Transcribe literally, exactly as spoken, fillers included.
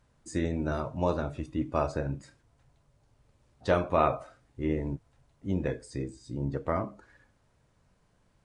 seen uh, more than fifty percent jump up in indexes in Japan.